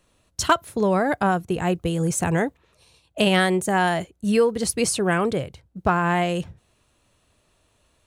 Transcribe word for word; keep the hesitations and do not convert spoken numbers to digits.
top floor of the Eide Bailly Center, and uh, you'll just be surrounded by